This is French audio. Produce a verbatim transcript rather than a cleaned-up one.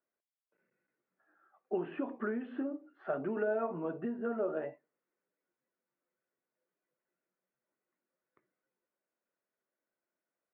Au surplus, sa douleur me désolerait.